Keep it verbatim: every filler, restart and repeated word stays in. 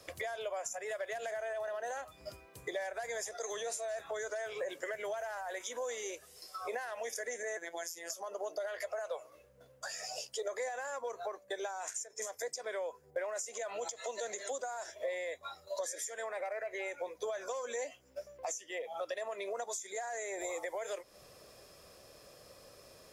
limpiarlo, para salir a pelear la carrera de buena manera. Y la verdad que me siento orgulloso de haber podido traer el primer lugar al equipo y, y nada, muy feliz de, de poder seguir sumando puntos acá en el campeonato. Que no queda nada por, porque es la séptima fecha, pero, pero aún así quedan muchos puntos en disputa. Eh, Concepción es una carrera que puntúa el doble, así que no tenemos ninguna posibilidad de, de, de poder dormir.